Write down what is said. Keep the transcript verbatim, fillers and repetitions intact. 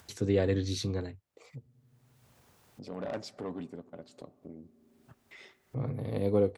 人でやれる自信がない。じゃあ俺アンチプログリッドだからちょっと、うん、まあね、英語力